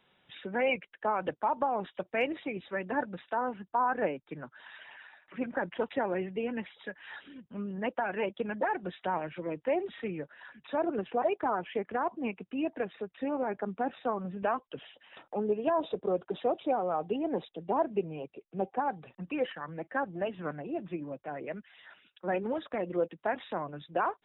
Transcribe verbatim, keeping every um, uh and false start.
veikt kāda pabalsta, pensijas vai darba stāža pārreikinu. Pirmkārt, sociālais dienests nepārreikina darba stāžu vai pensiju. Sarunas laikā šie krāpnieki pieprasa cilvēkam personas datus. Un ir jāsaprot, ka sociālā dienesta darbinieki nekad, tiešām nekad nezvana iedzīvotājiem, lai noskaidrotu personas datus.